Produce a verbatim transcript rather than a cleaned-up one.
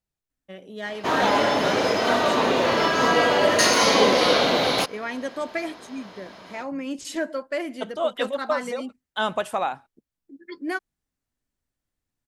É, e aí vai eu ainda estou perdida. Realmente eu estou perdida. Eu, tô, porque eu, eu trabalhei. Um... Ah, pode falar. Não.